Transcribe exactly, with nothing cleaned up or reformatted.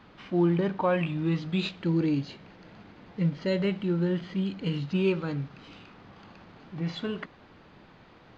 folder called U S B storage. Inside it you will see H D A one. This will